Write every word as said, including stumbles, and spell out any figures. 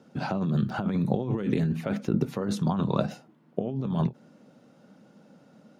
Helman having already infected the first monolith, all the monoliths